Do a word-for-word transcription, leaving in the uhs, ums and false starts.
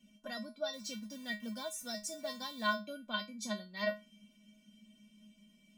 ప్రభుత్వాలు చెబుతున్నట్లుగా స్వచ్ఛందంగా లాక్డౌన్ పాటించాలన్నారు.